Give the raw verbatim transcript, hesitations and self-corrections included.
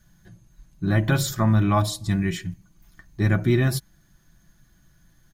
Letters from a Lost Generation: Their appearance